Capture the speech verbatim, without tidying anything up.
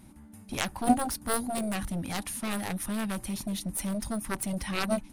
Die Erkundungsbohrungen nach dem Erdfall am Feuerwehrtechnischen Zentrum vor zehn Tagen